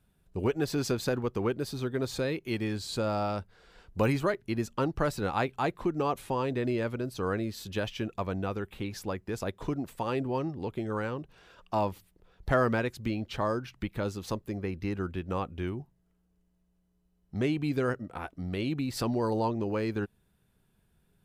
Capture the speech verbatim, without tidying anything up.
The witnesses have said what the witnesses are going to say. It is, uh, but he's right. It is unprecedented. I, I could not find any evidence or any suggestion of another case like this. I couldn't find one looking around of paramedics being charged because of something they did or did not do. Maybe there, uh, maybe somewhere along the way there.